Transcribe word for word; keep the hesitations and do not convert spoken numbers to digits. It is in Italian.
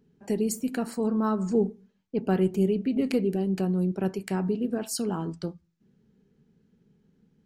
Caratteristica forma a V e pareti ripide che diventano impraticabili verso l'alto.